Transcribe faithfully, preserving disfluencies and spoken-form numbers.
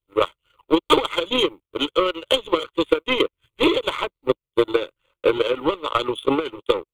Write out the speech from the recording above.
وتو حاليا الازمه الاقتصاديه هي اللي حتمت الوضع اللي وصلنا له تو.